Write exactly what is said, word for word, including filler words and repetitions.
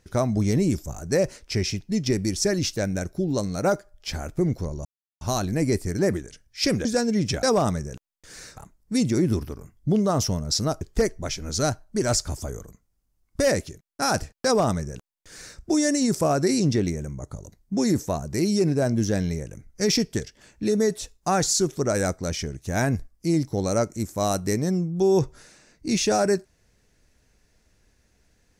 çıkan bu yeni ifade çeşitli cebirsel işlemler kullanılarak çarpım kuralı haline getirilebilir. Şimdi sizden rica devam edelim. Videoyu durdurun. Bundan sonrasına tek başınıza biraz kafa yorun. Peki, hadi devam edelim. Bu yeni ifadeyi inceleyelim bakalım. Bu ifadeyi yeniden düzenleyelim. Eşittir. Limit h sıfıra yaklaşırken ilk olarak ifadenin bu işaret